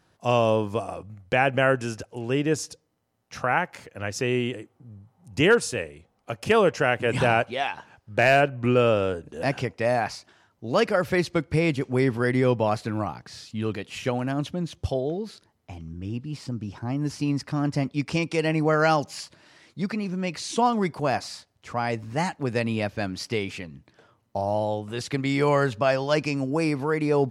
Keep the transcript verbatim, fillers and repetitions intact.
of uh, Bad Marriage's latest track, and I say, dare say, a killer track at yeah, that. Yeah. Bad Blood. That kicked ass. Like our Facebook page at Wave Radio Boston Rocks. You'll get show announcements, polls, and maybe some behind-the-scenes content you can't get anywhere else. You can even make song requests. Try that with any F M station. All this can be yours by liking Wave Radio